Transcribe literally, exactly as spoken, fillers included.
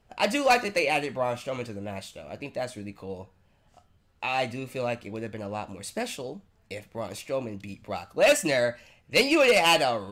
I do like that they added Braun Strowman to the match, though. I think that's really cool. I do feel like it would have been a lot more special if Braun Strowman beat Brock Lesnar. Then you would have had a